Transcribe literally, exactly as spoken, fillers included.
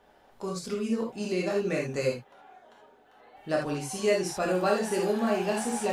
construido ilegalmente. La policía disparó balas de goma y gases